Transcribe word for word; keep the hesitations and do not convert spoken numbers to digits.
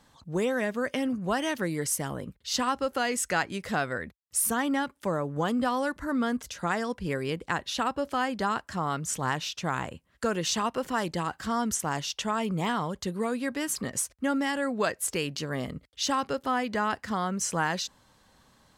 Wherever and whatever you're selling, Shopify's got you covered. Sign up for a one dollar per month trial period at shopify.com slash try. Go to shopify.com slash try now to grow your business, no matter what stage you're in. Shopify.com slash